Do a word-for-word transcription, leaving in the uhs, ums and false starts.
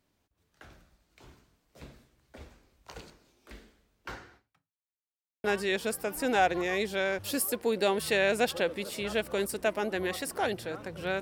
Mam nadzieję, że stacjonarnie i że wszyscy pójdą się zaszczepić i że w końcu ta pandemia się skończy. Także